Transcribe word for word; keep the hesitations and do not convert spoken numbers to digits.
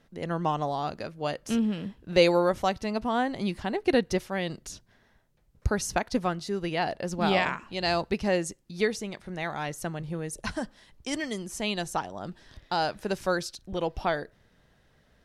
the inner monologue of what mm-hmm. they were reflecting upon, and you kind of get a different perspective on Juliet as well. Yeah. You know, because you're seeing it from their eyes, someone who is in an insane asylum uh, for the first little part.